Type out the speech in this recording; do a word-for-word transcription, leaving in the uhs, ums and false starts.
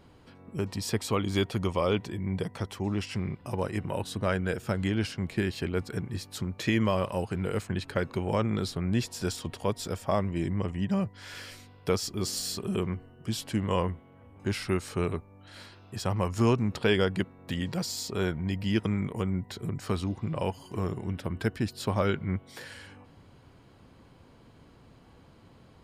die sexualisierte Gewalt in der katholischen, aber eben auch sogar in der evangelischen Kirche letztendlich zum Thema auch in der Öffentlichkeit geworden ist. Und nichtsdestotrotz erfahren wir immer wieder, dass es ähm, Bistümer, Bischöfe, ich sag mal Würdenträger gibt, die das äh, negieren und, und versuchen auch äh, unterm Teppich zu halten.